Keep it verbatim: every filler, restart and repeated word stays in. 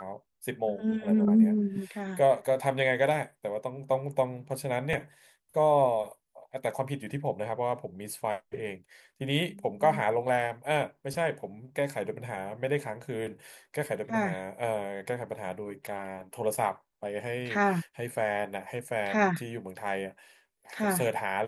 ช้าสิบโมงอือะไรประมาณเนี้ยมค่ะก็ก็ทำยังไงก็ได้แต่ว่าต้องต้องต้องเพราะฉะนั้นเนี่ยก็แต่ความผิดอยู่ที่ผมนะครับเพราะว่าผมมิสไฟล์เองทีนี้ผมก็หาโรงแรมเออไม่ใช่ผมแก้ไขโดยปัญหาไม่ได้ค้างคืนแก้ไขโดยปัญหาค่ะเอ่อแก้ไขปัญหาโดยการโทรศัพท์ไปให้ค่ะให้แฟนนะให้แฟนที่ค่ะอยู่เมืองไทยอะค่ะเสิร์ชหา